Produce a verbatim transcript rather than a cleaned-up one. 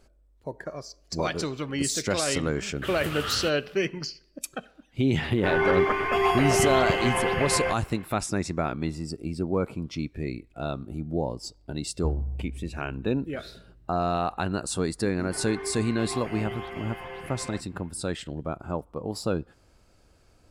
podcast titles when we used to claim, solution. claim absurd things. he, yeah, he's, uh, he's, what's I think fascinating about him is he's, he's a working G P. Um, he was, and he still keeps his hand in. Yeah. Uh, and that's what he's doing. And so, so he knows a lot. We have a, we have a fascinating conversation all about health, but also